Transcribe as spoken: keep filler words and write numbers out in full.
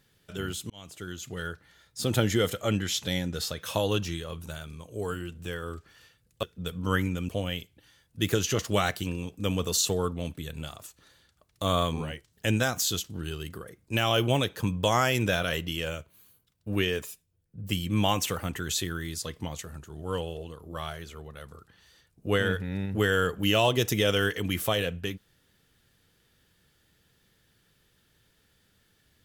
There's monsters where sometimes you have to understand the psychology of them or their uh, that bring them point, because just whacking them with a sword won't be enough. Um, right. And that's just really great. Now, I want to combine that idea with the Monster Hunter series, like Monster Hunter World or Rise or whatever, where mm-hmm. where we all get together and we fight a big